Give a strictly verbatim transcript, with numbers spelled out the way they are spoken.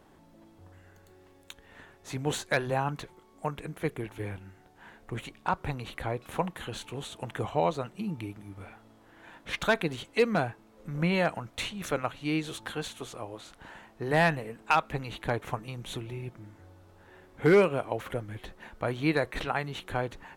Sie muss erlernt und entwickelt werden durch die Abhängigkeit von Christus und Gehorsam ihm gegenüber. Strecke dich immer mehr und tiefer nach Jesus Christus aus. Lerne in Abhängigkeit von ihm zu leben. Höre auf damit, bei jeder Kleinigkeit